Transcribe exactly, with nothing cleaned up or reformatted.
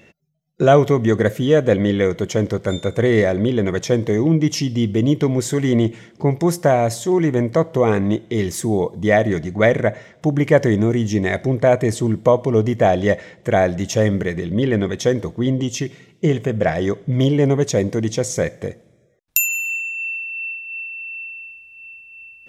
L'autobiografia dal milleottocentottantatré al millenovecentoundici di Benito Mussolini, composta a soli ventotto anni, e il suo diario di guerra, pubblicato in origine a puntate sul Popolo d'Italia tra il dicembre del millenovecentoquindici e il febbraio millenovecentodiciassette.